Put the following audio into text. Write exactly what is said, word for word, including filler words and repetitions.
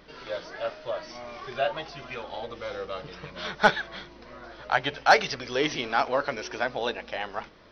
Yes, F plus. Because that makes you feel all the better about getting an F. I get to, I get to be lazy and not work on this because I'm holding a camera.